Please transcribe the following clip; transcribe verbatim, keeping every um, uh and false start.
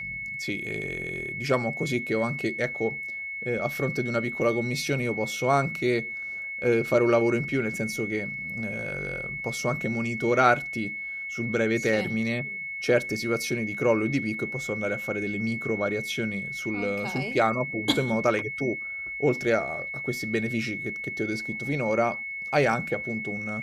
sì, eh, diciamo così che ho anche, ecco, eh, a fronte di una piccola commissione io posso anche eh, fare un lavoro in più, nel senso che eh, posso anche monitorarti sul breve Sì, termine certe situazioni di crollo e di picco e posso andare a fare delle micro variazioni sul, sul ok. piano, appunto, in modo tale che tu, oltre a, a questi benefici che, che ti ho descritto finora, hai anche appunto un